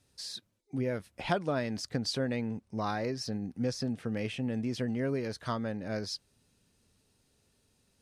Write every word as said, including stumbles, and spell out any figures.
we have headlines concerning lies and misinformation, and these are nearly as common as